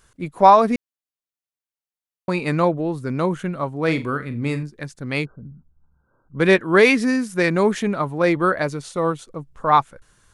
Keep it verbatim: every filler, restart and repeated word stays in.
Equality ennobles the notion of labor in men's estimation, but it raises the notion of labor as a source of profit.